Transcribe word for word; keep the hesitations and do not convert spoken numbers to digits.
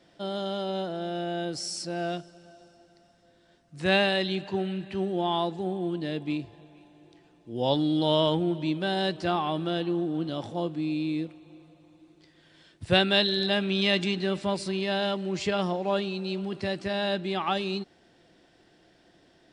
ذلكم توعظون به والله بما تعملون خبير فمن لم يجد فصيام شهرين متتابعين